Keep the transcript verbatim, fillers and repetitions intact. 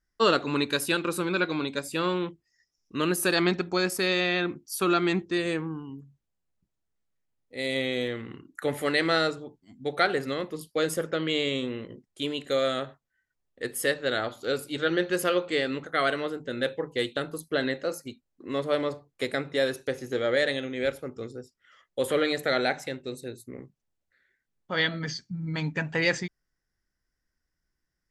Toda la comunicación, resumiendo la comunicación, no necesariamente puede ser solamente mm, eh, con fonemas vo- vocales, ¿no? Entonces pueden ser también química, etcétera. O sea, es- y realmente es algo que nunca acabaremos de entender porque hay tantos planetas y no sabemos qué cantidad de especies debe haber en el universo, entonces, o solo en esta galaxia, entonces, no. Fabián, me, me encantaría seguir